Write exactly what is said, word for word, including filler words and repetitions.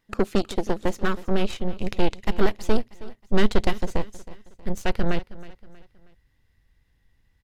Clinical features of this malformation include epilepsy, motor deficits, and psychomotor.